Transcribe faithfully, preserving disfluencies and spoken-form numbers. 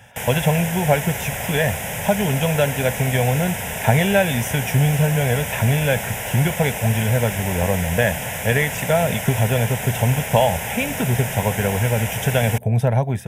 어제 정부 발표 직후에 파주 운정단지 같은 경우는 당일날 있을 주민설명회를 당일날 긴급하게 공지를 해가지고 열었는데 엘에이치가 그 과정에서 그 전부터 페인트 도색 작업이라고 해가지고 주차장에서 공사를 하고 있었어요.